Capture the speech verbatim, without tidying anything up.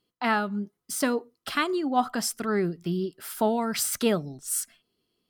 Um, so can you walk us through the four skills